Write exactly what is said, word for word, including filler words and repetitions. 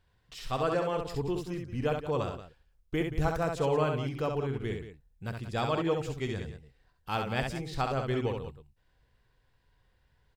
সাদা জামার ছোট স্লিভ বিরাট কলার, পেট ঢাকা চওড়া নীল কাপড়ের বেল্ট, নাকি জামারই অংশ কে জানে, আর ম্যাচিং সাদা বেল বটম।